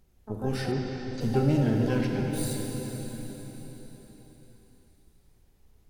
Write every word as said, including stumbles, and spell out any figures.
rocheux qui domine le village de Hus.